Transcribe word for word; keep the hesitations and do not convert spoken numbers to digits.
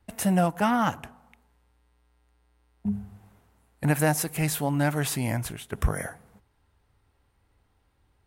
Get to know God. And if that's the case, we'll never see answers to prayer.